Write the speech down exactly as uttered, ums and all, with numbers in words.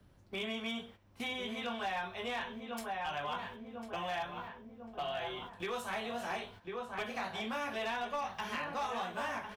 มีมีมีที่ที่โรงแรมไอเนี้ยที่โรงแรมอะไรวะโรงแรมเอ่อริเวอร์ไซด์ริเวอร์ไซด์ริเวอร์ไซด์บรรยากาศดีมากเลยนะแล้วก็อาหารก็อร่อยมาก